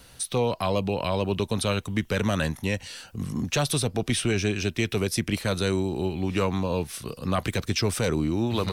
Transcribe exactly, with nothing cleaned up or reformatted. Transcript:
alebo, alebo dokonca akoby permanentne. Často sa popisuje, že, že tieto veci prichádzajú ľuďom v, napríklad keď šoferujú, lebo